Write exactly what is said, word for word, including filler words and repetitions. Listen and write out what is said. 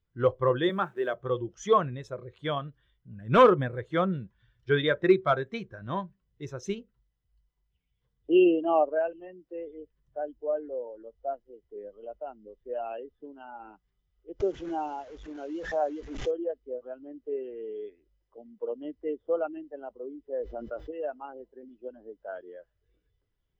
los problemas de la producción en esa región, una enorme región, yo diría tripartita, ¿no? ¿Es así? Sí, no, realmente es tal cual lo, lo estás este, relatando. O sea, es una, esto es una, es una vieja, vieja historia que realmente compromete solamente en la provincia de Santa Fe a más de tres millones de hectáreas.